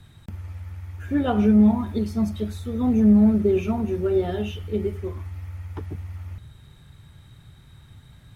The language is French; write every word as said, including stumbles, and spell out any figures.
Plus largement, il s'inspire souvent du monde des gens du voyage et des forains.